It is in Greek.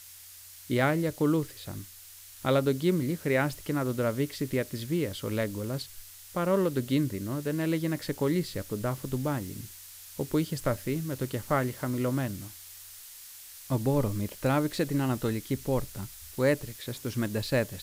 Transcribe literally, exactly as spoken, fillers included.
Οι άλλοι ακολούθησαν, αλλά τον Γκίμλι χρειάστηκε να τον τραβήξει δια της βίας ο Λέγκολας, παρόλο τον κίνδυνο δεν έλεγε να ξεκολλήσει από τον τάφο του Μπάλιν, όπου είχε σταθεί με το κεφάλι χαμηλωμένο. Ο Μπόρομιρ τράβηξε την ανατολική πόρτα που έτρεξε στους Μεντεσέτες